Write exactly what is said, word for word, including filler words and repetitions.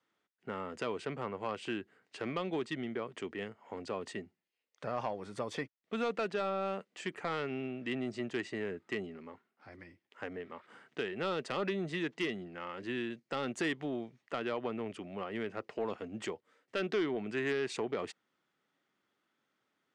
那在我身旁的话是城邦国际名表主编黄兆庆。大家好，我是兆庆。不知道大家去看零零七最新的电影了吗？还没，还没吗？对，那讲到零零七的电影啊，其实当然这一部大家万众瞩目啦，因为它拖了很久。但对于我们这些手表